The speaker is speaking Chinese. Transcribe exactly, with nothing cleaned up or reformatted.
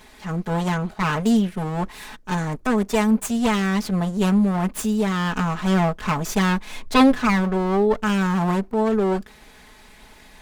常多样化，例如呃豆浆机啊，什么研磨机啊，啊，还有烤箱、蒸烤炉啊、微波炉。